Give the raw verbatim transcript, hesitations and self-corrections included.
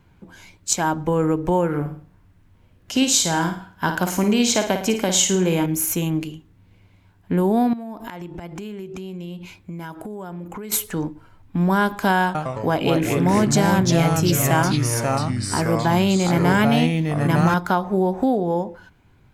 cha Boroboro. Kisha akafundisha katika shule ya msingi. Luumu alibadili dini na kuwa Mkristo mwaka wa elfu moja mia tisa arobaini na nane na mwaka huo huo